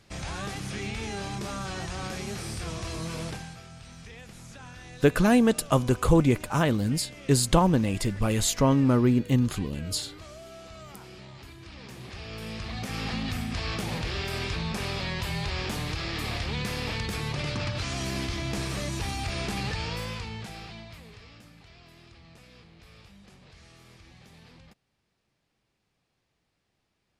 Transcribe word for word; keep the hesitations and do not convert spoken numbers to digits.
The climate of the Kodiak Islands is dominated by a strong marine influence.